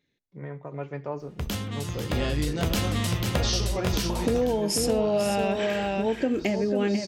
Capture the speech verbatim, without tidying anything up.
também um bocado mais ventosa, não sei. Cool, so uh, welcome everyone.